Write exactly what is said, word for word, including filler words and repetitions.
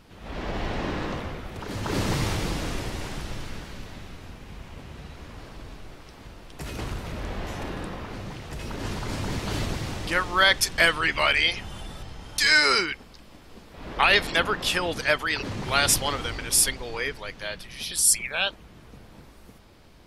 Get wrecked, everybody. Dude! I have never killed every last one of them in a single wave like that. Did you just see that?